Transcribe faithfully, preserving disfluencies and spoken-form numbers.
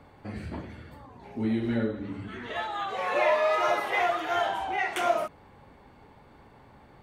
Will you marry me?